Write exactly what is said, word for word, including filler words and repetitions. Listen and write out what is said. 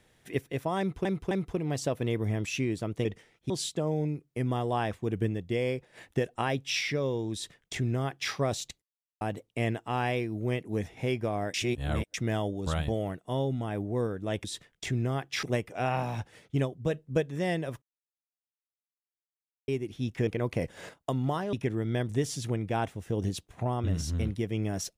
If if I'm, put, I'm putting myself in Abraham's shoes, I'm thinking, the stone in my life would have been the day that I chose to not trust God and I went with Hagar. Yeah. Ishmael was right. born. Oh my word! Like to not tr- like ah, uh, you know. But but then of that he could and okay, a mile he could remember. This is when God fulfilled His promise mm-hmm. in giving us